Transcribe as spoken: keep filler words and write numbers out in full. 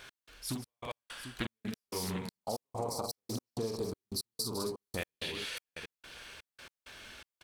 super, super zum Autohaus, hab's hingestellt, der wird zurück.